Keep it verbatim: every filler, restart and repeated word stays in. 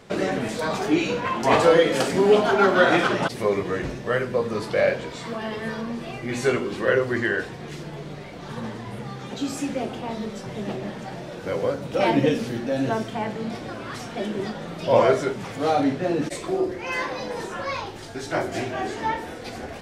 Right. Move up to the right. Photo right, right above those badges. Wow. You said it was right over here. Did you see that cabbage painting? That what? Cabbage. History, Dennis. Love cabbage painting. Oh, is it? Robbie, Dennis. Cool. It's not me.